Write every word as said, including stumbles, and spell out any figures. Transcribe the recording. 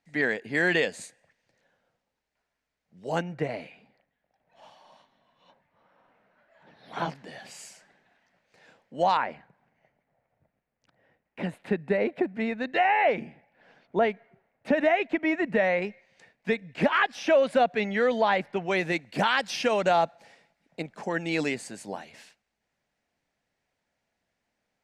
Spirit. Here it is. One day. Love this. Why? Because today could be the day. Like, today could be the day that God shows up in your life the way that God showed up in Cornelius' life.